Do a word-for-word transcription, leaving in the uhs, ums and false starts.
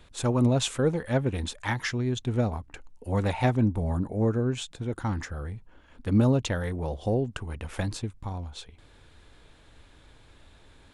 So unless further evidence actually is developed, or the heaven-born orders to the contrary, the military will hold to a defensive policy.